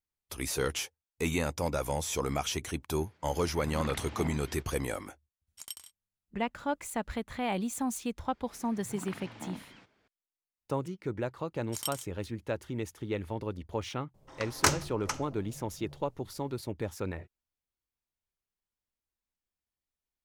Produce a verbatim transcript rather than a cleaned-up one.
Research, ayez un temps d'avance sur le marché crypto en rejoignant notre communauté premium. BlackRock s'apprêterait à licencier trois pour cent de ses effectifs. Tandis que BlackRock annoncera ses résultats trimestriels vendredi prochain, elle serait sur le point de licencier trois pour cent de son personnel.